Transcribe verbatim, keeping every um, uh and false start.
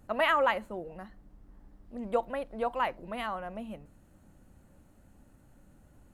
แต่ไม่เอาไหล่สูงนะมันยกไม่ยกไหล่กูไม่เอานะไม่เห็น